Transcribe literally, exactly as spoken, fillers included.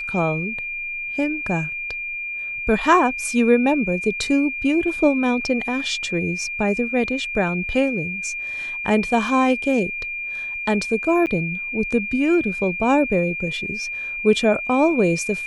called Heimgard. Perhaps you remember the two beautiful mountain ash trees by the reddish-brown palings, and the high gate, and the garden with the beautiful barberry bushes, which are always the